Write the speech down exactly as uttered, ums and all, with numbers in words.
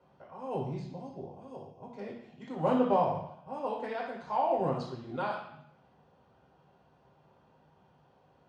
Oh, he's mobile. Oh, okay. You can run the ball. Oh, okay. I can call runs for you. Not